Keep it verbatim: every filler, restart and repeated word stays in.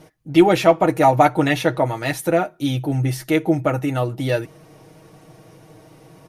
Diu això perquè el va conèixer com a mestre i hi convisqué compartint el dia a dia.